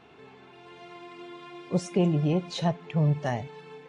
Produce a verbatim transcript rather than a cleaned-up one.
उसके लिए छत ढूंढता है।